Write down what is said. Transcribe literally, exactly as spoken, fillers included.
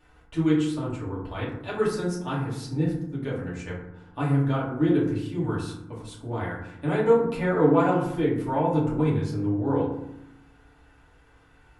To which Sancho replied, "Ever since I have sniffed the governorship, I have got rid of the humours of a squire, and I don't care a wild fig for all the duennas in the world."